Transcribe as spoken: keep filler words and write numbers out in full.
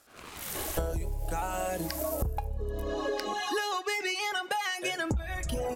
You got it. Little baby, and I'm back and I'm Birkin.